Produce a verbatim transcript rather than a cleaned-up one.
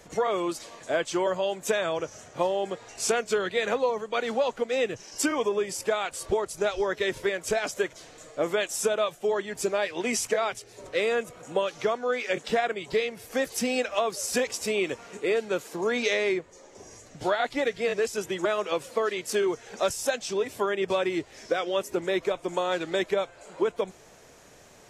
Pros at your hometown home center. Again, hello everybody. Welcome in to the Lee Scott Sports Network. A fantastic event set up for you tonight. Lee Scott and Montgomery Academy. Game fifteen of sixteen in the three A bracket. Again, this is the round of thirty-two, essentially, for anybody that wants to make up the mind and make up with the